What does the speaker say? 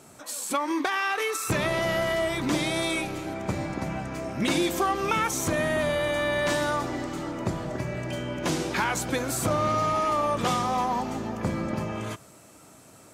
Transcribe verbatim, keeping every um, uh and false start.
Somebody save me, me from myself. Has been so